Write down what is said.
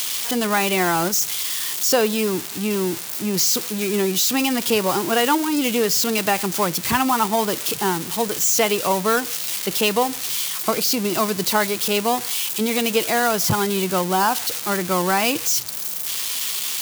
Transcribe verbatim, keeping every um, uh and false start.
in the right arrows. So you you you you, you know you're swinging the cable, and what I don't want you to do is swing it back and forth. You kind of want to hold it um, hold it steady over the cable, or excuse me, over the target cable, and you're going to get arrows telling you to go left or to go right.